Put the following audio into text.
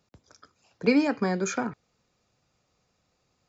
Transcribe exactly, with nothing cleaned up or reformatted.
Привет, моя душа.